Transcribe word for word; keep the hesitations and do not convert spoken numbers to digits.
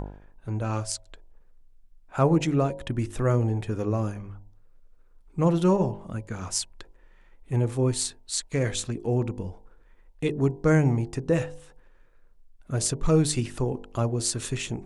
and asked, "How would you like to be thrown into the lime?" "Not at all," I gasped, in a voice scarcely audible. "It would burn me to death." I suppose he thought I was sufficient